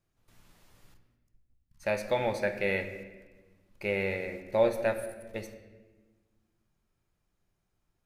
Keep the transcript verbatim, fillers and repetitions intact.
¿Sabes cómo? O sea, que, que todo está, es-